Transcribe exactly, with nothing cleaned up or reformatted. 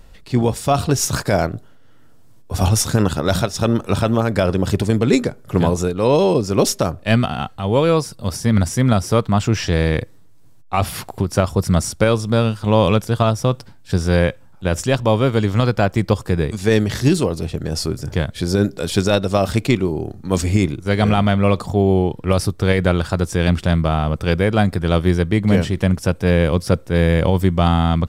כי הוא הפך לשחקן, הוא הפך לשחקן לאחד מהגארדים הכי טובים בליגה. כלומר, זה לא, זה לא סתם. הם, הווריורס עושים, מנסים לעשות משהו שאף קבוצה חוץ מהספיירס בערך לא, לא הצליחה לעשות, שזה להצליח בהווה ולבנות את העתיד תוך כדי. והם הכריזו על זה שהם יעשו את זה. כן. שזה, שזה הדבר הכי כאילו מבהיל. זה גם למה הם לא לקחו, לא עשו טרייד על אחד הצעירים שלהם בטרייד דדליין, כדי להביא איזה ביגמן שייתן קצת, עוד קצת אובי